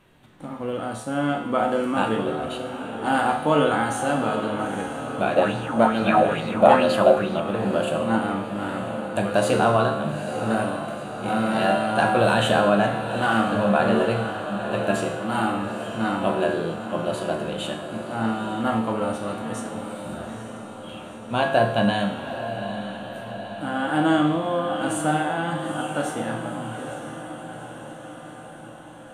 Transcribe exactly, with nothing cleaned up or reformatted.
Ta'khulul asa ba'dal maghrib. Ah, aqul asa ba'dal maghrib. Ba'dal ba'dal maghrib. Ba'da sholat maghrib mubasyarah. Na'am, na'am. Taghtasil awalan. Na'am. Ya, ta'khulul asya awalan. Na'am. Thumma ba'da dhalik taghtasil. Na'am, na'am. Qabla qabla sholat isya. Ah, na'am qabla sholat isya. Mata tanam. Ah, anamu as-sa'ah at-tasi'ah.